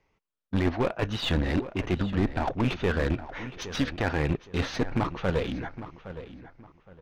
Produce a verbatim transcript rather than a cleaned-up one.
Les voix additionnelles étaient doublées par Will Ferrell, Steve Carell et Seth MacFarlane.